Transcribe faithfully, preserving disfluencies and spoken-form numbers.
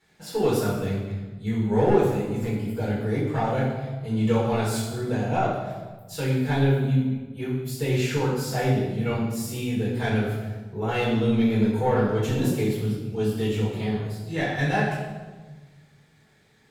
full with something, you roll with it. You think you've got a great product and you don't want to screw that up. So you kind of you you stay short-sighted. You don't see the kind of lion looming in the corner, which in this case was was digital cameras. Yeah, and that